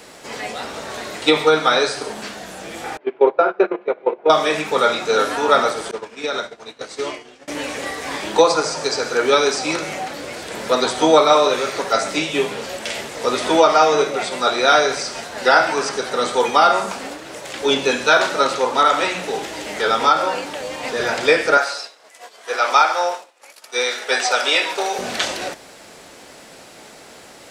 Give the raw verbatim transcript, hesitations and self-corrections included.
¿Quién fue el maestro? Lo importante es lo que aportó a México la literatura, la sociología, la comunicación, cosas que se atrevió a decir cuando estuvo al lado de Berto Castillo, cuando estuvo al lado de personalidades grandes que transformaron o intentaron transformar a México de la mano de las letras, de la mano del pensamiento